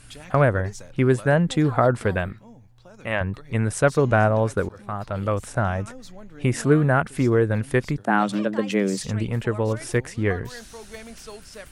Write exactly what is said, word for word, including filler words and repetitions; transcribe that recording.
However, he was then too hard for them, and, in the several battles that were fought on both sides, he slew not fewer than fifty thousand of the Jews in the interval of six years.